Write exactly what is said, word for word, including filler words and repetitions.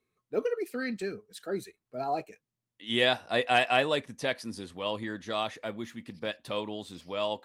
they're going to be three and two. It's crazy, but I like it. Yeah, I, I, I like the Texans as well here, Josh. I wish we could bet totals as well.